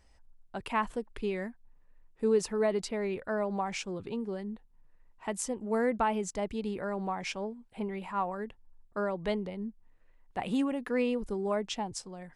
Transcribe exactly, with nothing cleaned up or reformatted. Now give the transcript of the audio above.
a Catholic peer, who is hereditary Earl Marshal of England, had sent word by his deputy Earl Marshal, Henry Howard, Earl Bendon, that he would agree with the Lord Chancellor